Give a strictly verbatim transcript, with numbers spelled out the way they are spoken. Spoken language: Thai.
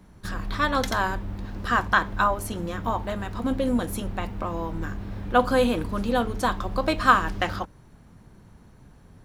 ค่ะถ้าเราจะผ่าตัดเอาสิ่งนี้ออกได้ไหมเพราะมันเป็นเหมือนสิ่งแปลกปลอมอะเราเคยเห็นคนที่เรารู้จักเขาก็ไปผ่าแต่เขา